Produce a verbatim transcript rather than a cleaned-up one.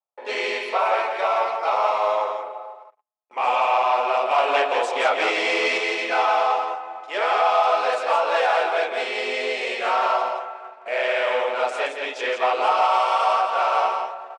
Ti fai cantare, ma la valle Poschiavina, chi ha le spalle a Elvemina, è una semplice ballata